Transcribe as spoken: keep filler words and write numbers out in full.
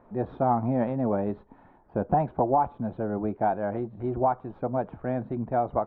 this song here anyways. So thanks for watching us every week out there. He's, he's watching so much, friends, he can tell us what